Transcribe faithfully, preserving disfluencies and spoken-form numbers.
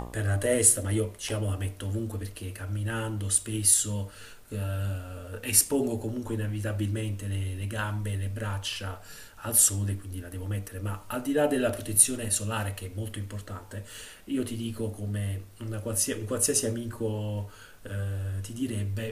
per la testa, ma io diciamo la metto ovunque perché camminando spesso eh, espongo comunque inevitabilmente le, le gambe e le braccia al sole, quindi la devo mettere. Ma al di là della protezione solare, che è molto importante, io ti dico, come una qualsiasi, un qualsiasi amico eh, ti direbbe,